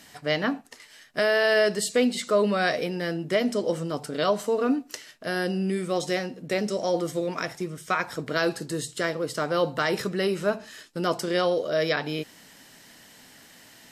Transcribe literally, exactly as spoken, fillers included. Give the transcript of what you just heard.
wennen. Uh, de speentjes komen in een dental of een naturel vorm. Uh, nu was dental al de vorm eigenlijk die we vaak gebruikten, dus gyro is daar wel bijgebleven. De naturel, uh, ja, die